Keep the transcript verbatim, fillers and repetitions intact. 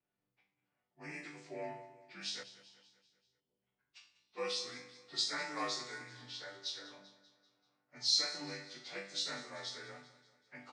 We need to perform two steps. Firstly, to standardize the data using standard scale, and secondly, to take the standardized data and